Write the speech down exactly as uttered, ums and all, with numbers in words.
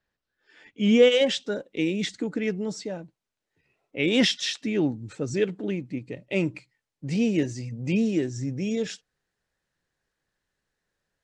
E é, esta, é isto que eu queria denunciar. É este estilo de fazer política em que dias e dias e dias